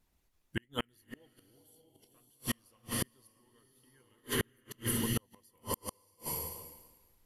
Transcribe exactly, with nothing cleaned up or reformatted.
Wegen eines Rohrbruchs stand die Sankt Petersburger Kehre im Tief unter Wasser.